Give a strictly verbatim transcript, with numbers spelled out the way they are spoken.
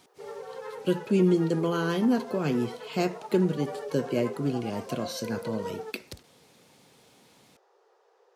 Rydw i'n mynd ymlaen ar gwaith heb gymryd dyddiau gwyliau dros y Nadolig.